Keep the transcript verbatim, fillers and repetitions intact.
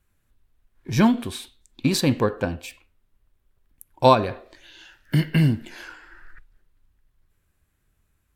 juntos. Isso é importante. Olha,